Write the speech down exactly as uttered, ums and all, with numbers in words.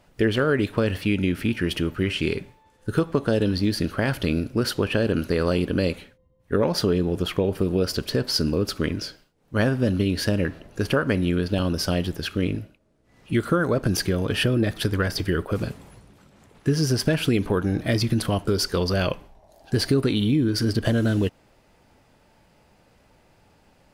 There's already quite a few new features to appreciate. The cookbook items used in crafting list which items they allow you to make. You're also able to scroll through the list of tips and load screens. Rather than being centered, the start menu is now on the sides of the screen. Your current weapon skill is shown next to the rest of your equipment. This is especially important as you can swap those skills out. The skill that you use is dependent on which